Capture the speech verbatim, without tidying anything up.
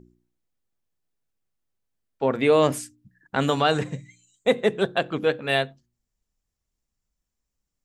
Por Dios, ando mal de la cultura general.